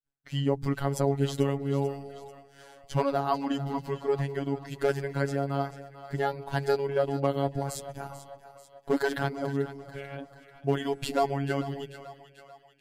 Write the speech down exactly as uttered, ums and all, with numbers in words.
귀 옆을 감싸고 계시더라고요. 저는 아무리 무릎을 끌어당겨도 귀까지는 가지 않아 그냥 관자놀이라도 막아보았습니다. 거기까지 갔나? 머리로 피가 몰려 눈이